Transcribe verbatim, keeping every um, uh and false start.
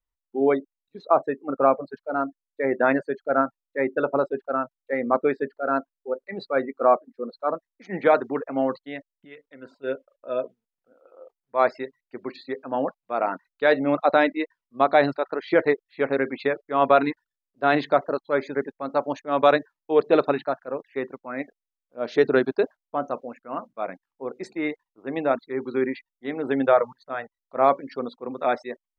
बोई जिस अत इन क्रॉपन सरान चाहे दाने सरान चाहे तिल फल सरान चाहे मकई सरान और अमिस पज क्रॉप इंश्योरेंस कर यह ज्यादा बोड़ अमाउंट कह कि अमिस बासे कि बहुत यह अमाउंट बरान क्या मे वो अतान तह मकाई हज कत शेठ शेठ रुपये पे बरन दानिश कत करो षोशत रुपये पंचा पोश पे बरन और तिल फल कत करो शेत पॉइंट शेत रुपये तो पंचा पोश पे बरन और इसलिए जमींदार गुजारिश ये जमींदार सान क्रॉप इंश्योरेंस कोर्मुत